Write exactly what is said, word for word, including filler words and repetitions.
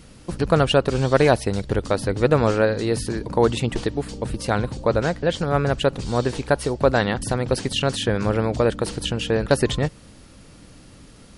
Tylko na przykład różne wariacje niektórych kostek. Wiadomo, że jest około dziesięć typów oficjalnych układanek, lecz mamy na przykład modyfikację układania samej kostki trzy na trzy. Możemy układać kostkę trzy na trzy klasycznie.